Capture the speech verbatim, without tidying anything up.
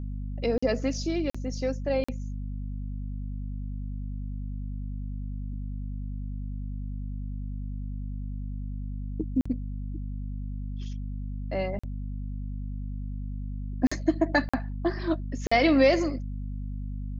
Eu já assisti, já assisti os três. É. Sério mesmo?